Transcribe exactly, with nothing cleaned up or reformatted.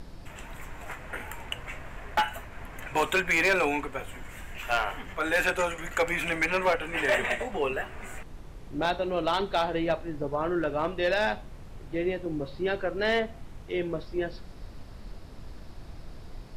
बोतल पी रहे हैं लोगों के पैसे। हाँ। पल्ले से तो कभी इसने मिनरल वाटर नहीं ले। तू बोल रहा है मैं तेन ऐलान कर रही अपनी जबान लगाम दे रहा है जेड़ियां तू मस्तियां करना है ये मस्तियां